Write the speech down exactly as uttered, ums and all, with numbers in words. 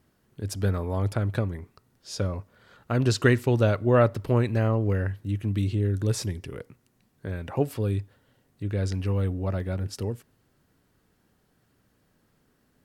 It's been a long time coming. So I'm just grateful that we're at the point now where you can be here listening to it. And hopefully you guys enjoy what I got in store.